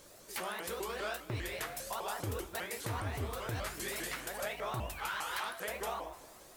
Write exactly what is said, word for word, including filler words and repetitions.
Take off.